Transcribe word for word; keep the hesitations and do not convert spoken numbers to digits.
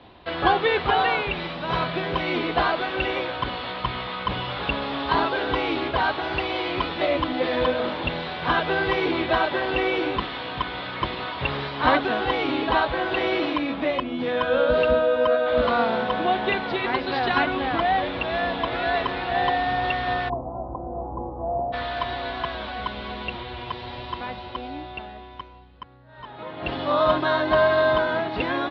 For we believe, I believe, I believe, I believe, I believe in you. I believe, I believe, I believe, I believe in you. Come on, give Jesus a shout of praise. Oh, my love.